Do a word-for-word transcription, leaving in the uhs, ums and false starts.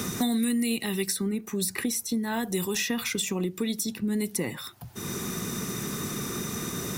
mené avec son épouse Christina des recherches sur les politiques monétaires.